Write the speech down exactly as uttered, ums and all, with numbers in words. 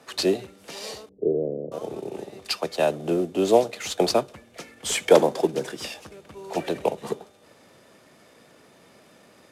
écouté. Et, euh, je crois qu'il y a deux, deux ans, quelque chose comme ça. Superbe intro de batterie. Complètement.